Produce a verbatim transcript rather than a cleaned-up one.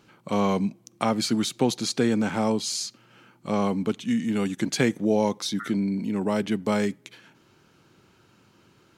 Um, obviously, we're supposed to stay in the house, um, but you you know you can take walks, you can you know ride your bike.